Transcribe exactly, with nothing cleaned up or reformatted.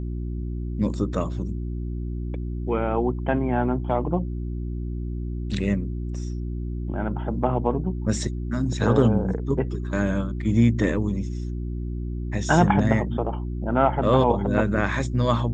نقطة ضعف دي. و- والتانية نانسي عجرم. جامد. أنا بحبها برضو. بس نانسي عجرم آه الدوب إت- بتاع جديدة أوي دي. حاسس أنا إن بحبها هي بصراحة، يعني أنا بحبها اه ده وأحب ده أسمعها. حاسس إن هو حب